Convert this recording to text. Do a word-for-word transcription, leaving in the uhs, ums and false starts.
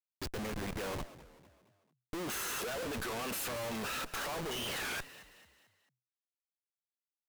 So maybe we go. Oof, that would have gone from probably